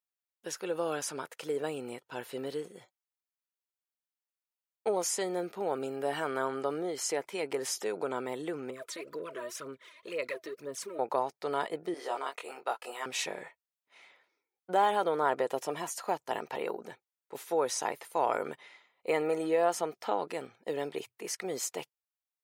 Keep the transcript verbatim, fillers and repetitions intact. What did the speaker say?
Det skulle vara som att kliva in i ett parfymeri. Åsynen påminde henne om de mysiga tegelstugorna med lummiga trädgårdar som legat ut med smågatorna i byarna kring Buckinghamshire. Där hade hon arbetat som hästskötare en period, på Forsyth Farm, i en miljö som tagen ur en brittisk mysdeck.